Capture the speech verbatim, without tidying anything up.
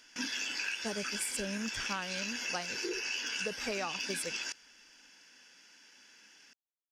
But at the same time, like, the payoff is like